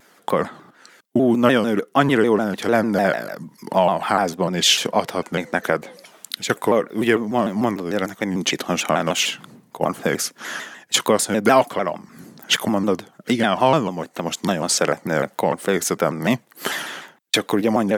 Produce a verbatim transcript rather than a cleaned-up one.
akkor ú, nagyon örül, annyira jó lenne, hogyha lenne a házban, és adhatnék neked. És akkor ugye mondod a gyereknek, hogy nincs itthon sajnos cornflakes. És akkor azt mondja, de akarom. És akkor mondod, igen, hallom, hogy te most nagyon szeretnél cornflakes-et enni. És akkor ugye mondja,